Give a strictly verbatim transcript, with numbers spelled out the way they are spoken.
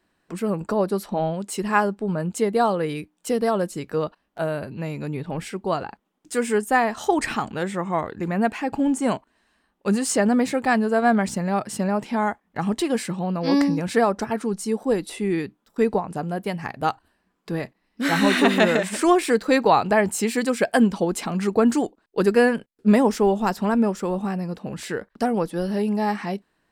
不是很够，就从其他的部门借调了一借调了几个呃那个女同事过来。就是在后场的时候，里面在拍空镜，我就闲得没事干，就在外面闲聊闲聊天儿。然后这个时候呢，我肯定是要抓住机会去推广咱们的电台的，嗯、对。然后就是说是推广，但是其实就是摁头强制关注。我就跟没有说过话，从来没有说过话那个同事，但是我觉得他应该还